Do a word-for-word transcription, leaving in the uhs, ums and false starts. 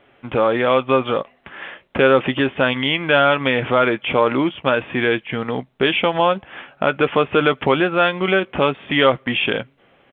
انتهای آزاد را. ترافیک سنگین در محور چالوس مسیر جنوب به شمال حد فاصله پل زنگوله تا سیاه بیشه.